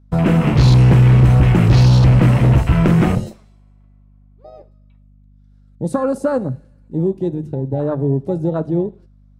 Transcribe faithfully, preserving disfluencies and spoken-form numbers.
Bonsoir le Sun, et vous qui êtes derrière vos postes de radio.